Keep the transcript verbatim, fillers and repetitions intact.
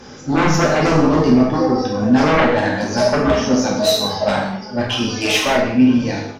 maze abo mu wundi mudugudu nabo bagaragaza ko bifuza gusurwa bakigishwa Bibiliya